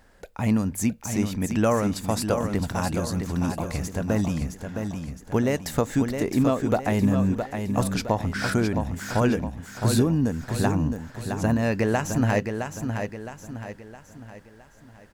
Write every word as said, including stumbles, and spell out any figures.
einundsiebzig mit Lawrence Foster und dem Radiosymphonieorchester Berlin. Boulez verfügte immer über einen ausgesprochen schönen, vollen, gesunden Klang. Seine Gelassenheit